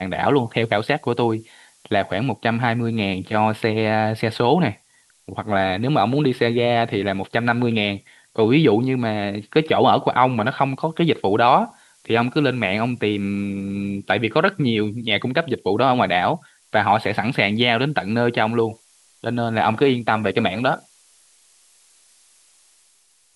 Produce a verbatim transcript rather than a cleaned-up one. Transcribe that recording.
Hoàng đảo luôn, theo khảo sát của tôi là khoảng một trăm hai mươi ngàn cho xe xe số này, hoặc là nếu mà ông muốn đi xe ga thì là một trăm năm mươi ngàn. Còn ví dụ như mà cái chỗ ở của ông mà nó không có cái dịch vụ đó thì ông cứ lên mạng ông tìm, tại vì có rất nhiều nhà cung cấp dịch vụ đó ở ngoài đảo và họ sẽ sẵn sàng giao đến tận nơi cho ông luôn, cho nên là ông cứ yên tâm về cái mảng đó.